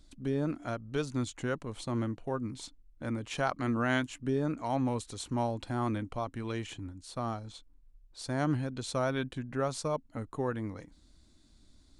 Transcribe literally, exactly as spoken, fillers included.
being a business trip of some importance, and the Chapman Ranch being almost a small town in population and size, Sam had decided to dress up accordingly.